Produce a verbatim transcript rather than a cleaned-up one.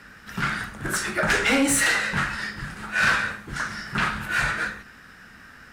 Let's pick up the pace.